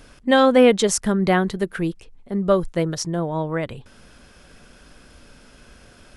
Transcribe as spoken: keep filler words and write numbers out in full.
No, they had just come down to the creek, and both they must know already.